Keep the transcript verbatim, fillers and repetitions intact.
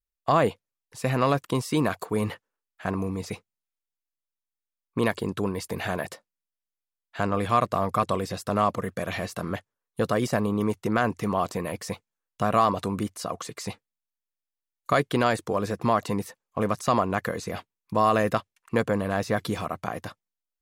Ai, sehän oletkin sinä, Quinn, hän mumisi. Minäkin tunnistin hänet. Hän oli hartaan katolisesta naapuriperheestämme, jota isäni nimitti Mantti-Martineiksi tai raamatun vitsauksiksi. Kaikki naispuoliset Martinit olivat samannäköisiä, vaaleita, nöpönenäisiä kiharapäitä.